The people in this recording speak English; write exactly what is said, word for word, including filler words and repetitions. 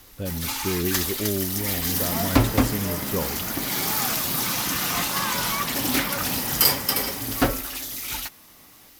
Then the story was all wrong about my petting a dog.